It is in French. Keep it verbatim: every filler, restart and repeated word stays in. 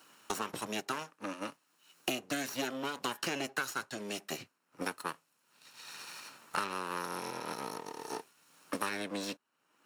dans un premier temps, mmh. et deuxièmement, dans quel état ça te mettait? D'accord. Euh, bah, les musiques